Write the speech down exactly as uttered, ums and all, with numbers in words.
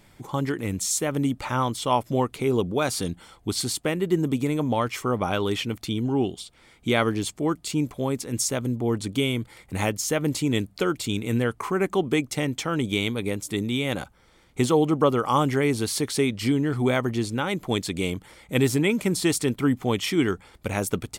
two hundred seventy pound sophomore Caleb Wesson was suspended in the beginning of March for a violation of team rules. He averages fourteen points and seven boards a game and had seventeen and thirteen in their critical Big Ten tourney game against Indiana. His older brother Andre is a six foot eight junior who averages nine points a game and is an inconsistent three-point shooter but has the potential